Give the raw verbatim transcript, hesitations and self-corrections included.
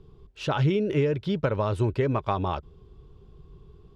شاہین year کی پروازوں کے مقامات